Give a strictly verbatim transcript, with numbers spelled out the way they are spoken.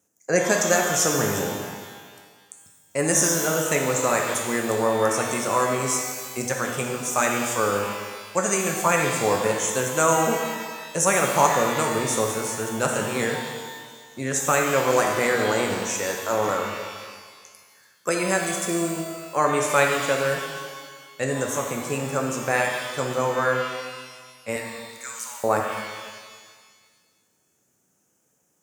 And they cut to that for some reason. And this is another thing with, like, it's weird in the world where it's like these armies, these different kingdoms fighting for, what are they even fighting for, bitch? There's no, it's like an apocalypse, no resources, there's nothing here. You're just fighting over, like, barren land and shit, I don't know. But you have these two armies fighting each other, and then the fucking king comes back, comes over, and goes all like,